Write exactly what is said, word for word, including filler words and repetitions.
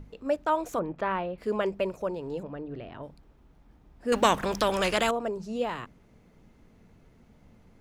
ไม่ต้องสนใจคือมันเป็นคนอย่างนี้ของมันอยู่แล้วคือบอกตรงๆเลยก็ได้ว่ามันเหี้ย